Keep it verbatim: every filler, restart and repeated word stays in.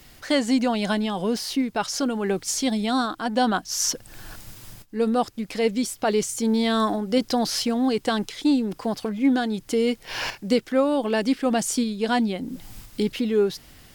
président iranien reçu par son homologue syrien à Damas. Le meurtre du gréviste palestinien en détention est un crime contre l'humanité, déplore la diplomatie iranienne. Et puis le